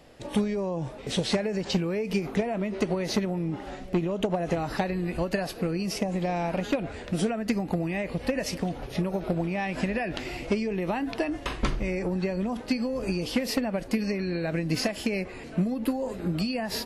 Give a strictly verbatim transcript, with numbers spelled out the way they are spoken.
Estudios sociales de Chiloé, que claramente puede ser un piloto para trabajar en otras provincias de la región, no solamente con comunidades costeras, sino con comunidades en general. Ellos levantan eh, un diagnóstico y ejercen a partir del aprendizaje mutuo guías